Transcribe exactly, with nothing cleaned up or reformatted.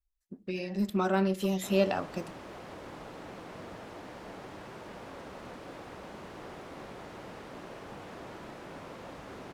بتتمرني فيها خيل او كده؟